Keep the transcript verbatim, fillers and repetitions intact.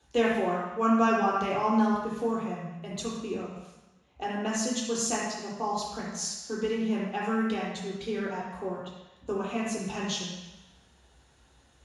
Therefore, one by one, they all knelt before him and took the oath. And a message was sent to the false prince, forbidding him ever again to appear at court, though a handsome pension